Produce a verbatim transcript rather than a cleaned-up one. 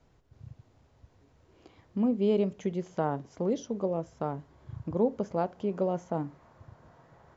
мы верим в чудеса слышу голоса группы сладкие голоса